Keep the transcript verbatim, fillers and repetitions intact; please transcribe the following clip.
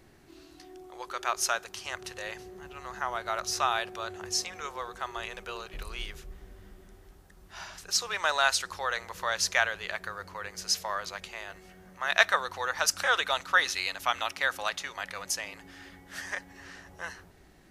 I woke up outside the camp today. I don't know how I got outside, but I seem to have overcome my inability to leave. This will be my last recording before I scatter the echo recordings as far as I can. My echo recorder has clearly gone crazy, and if I'm not careful, I too might go insane.